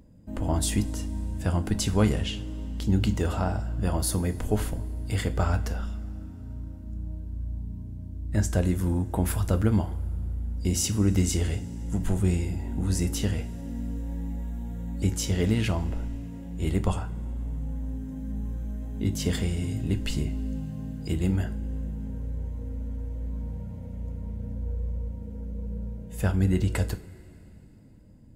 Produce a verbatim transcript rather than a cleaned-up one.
pour ensuite faire un petit voyage qui nous guidera vers un sommeil profond et réparateur. Installez-vous confortablement et si vous le désirez, vous pouvez vous étirer. Étirez les jambes et les bras. Étirez les pieds et les mains. Fermez délicatement.